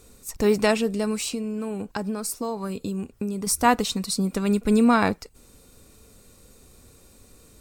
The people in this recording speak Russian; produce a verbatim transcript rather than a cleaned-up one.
То есть даже для мужчин, ну, одно слово им недостаточно, то есть они этого не понимают.